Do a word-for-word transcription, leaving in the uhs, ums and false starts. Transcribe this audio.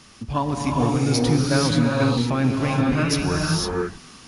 Policy for Windows two thousand and fine-grained passwords.